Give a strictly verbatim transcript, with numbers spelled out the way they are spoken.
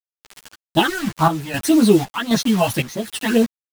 Dann haben wir zur Besuch Anja Stieber aus der Geschäftsstelle.